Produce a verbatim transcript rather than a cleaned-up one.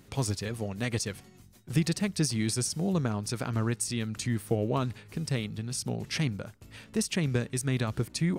positive or negative. The detectors use a small amount of americium two forty-one contained in a small chamber. This chamber is made up of two